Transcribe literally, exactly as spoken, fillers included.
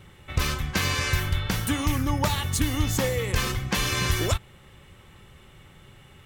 Do know what to say.